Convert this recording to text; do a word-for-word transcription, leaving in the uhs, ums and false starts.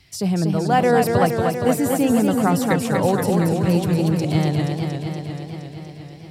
to him in the letters, but like, like this is seeing him across Scripture, Old to New, page beginning to end.